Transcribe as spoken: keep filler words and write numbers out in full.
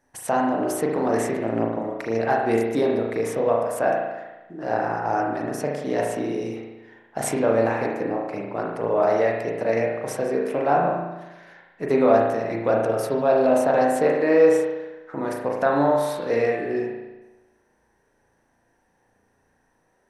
sano, no sé cómo decirlo, ¿no? Como que advirtiendo que eso va a pasar. Ah, al menos aquí así, así lo ve la gente, ¿no? Que en cuanto haya que traer cosas de otro lado, eh, digo, ante- en cuanto suban los aranceles, como exportamos, el